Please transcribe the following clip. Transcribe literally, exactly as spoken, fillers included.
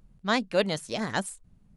My goodness, yes.